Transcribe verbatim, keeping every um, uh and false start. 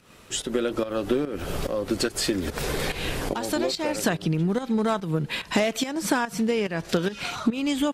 Üstü belə qara deyil, adı Cəçildir. Astara şəhər sakini Murad Muradovun Həyatiyanın sahəsində yaratdığı mini